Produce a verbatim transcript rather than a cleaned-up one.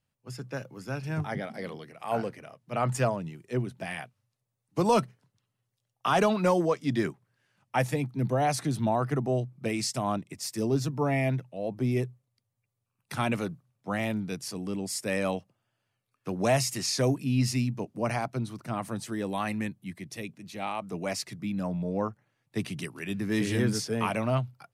Was it that? Was that him? I got. I got to look it up. I'll I, look it up. But I'm telling you, it was bad. But look, I don't know what you do. I think Nebraska's marketable based on it still is a brand, albeit kind of a brand that's a little stale. The West is so easy, but what happens with conference realignment? You could take the job. The West could be no more. They could get rid of divisions. Here's the thing. I don't know.